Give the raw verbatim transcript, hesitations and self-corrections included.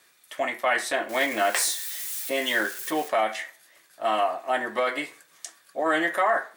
twenty-five cent wing nuts in your tool pouch uh, on your buggy or in your car.